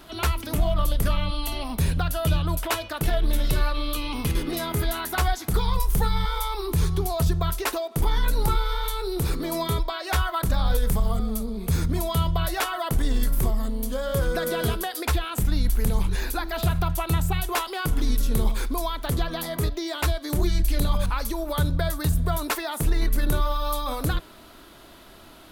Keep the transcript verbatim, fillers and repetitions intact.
Off the wall of me gun. That girl that look like a ten million. Me have to ask her where she come from. To how she back it up and man. Me want buy her a dive on. Me want buy her a big fan, yeah. That girl that make me can't sleep, you know. Like a shut up on the sidewalk, me a bleach, you know. Me want a girl every day and every week, you know. Are you want berries brown for your sleep, you know. Not